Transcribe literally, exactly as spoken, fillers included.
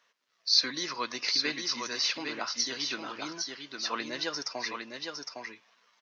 Ce livre décrivait l'utilisation de l'artillerie de marine sur les navires étrangers.